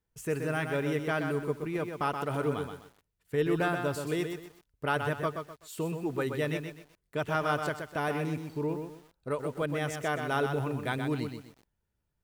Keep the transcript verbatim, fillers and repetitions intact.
सिर्जना गरिएका लोकप्रिय पात्रहरूमा फेलुडा द स्लेथ, प्राध्यापक सोङ्कू वैज्ञानिक, कथावाचक तारिणी खुरो र उपन्यासकार लालमोहन गाङ्गुली